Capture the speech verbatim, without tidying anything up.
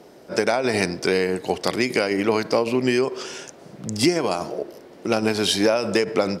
Laterales entre Costa Rica y los Estados Unidos lleva la necesidad de plantear